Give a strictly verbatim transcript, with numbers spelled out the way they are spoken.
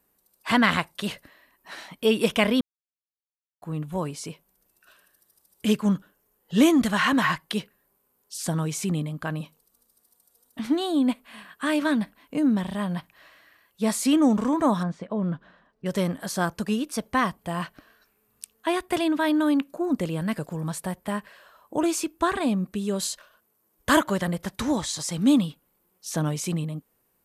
Hämähäkki. Ei ehkä rim... kuin voisi. Ei kun lentävä hämähäkki, sanoi sininen kani. Niin, aivan, ymmärrän. Ja sinun runohan se on, joten saat toki itse päättää. Ajattelin vain noin kuuntelijan näkökulmasta, että olisi parempi, jos... Tarkoitan, että tuossa se meni, sanoi sininen.